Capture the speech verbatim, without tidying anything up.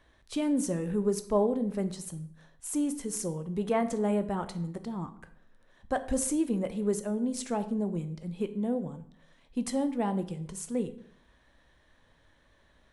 Jianzhou, who was bold and venturesome, seized his sword and began to lay about him in the dark. But perceiving that he was only striking the wind and hit no one, he turned round again to sleep.